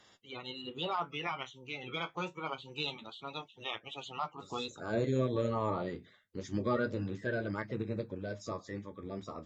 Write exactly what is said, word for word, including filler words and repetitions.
يعني اللي بيلعب بيلعب عشان جامد، اللي بيلعب كويس بيلعب عشان جامد، عشان هو جامد في اللعب، مش عشان معاه فلوس كويسة. ايوه الله ينور عليك. مش مجرد ان الفرقه اللي معاك كده كده كلها تسعة وتسعين فكلها مساعده.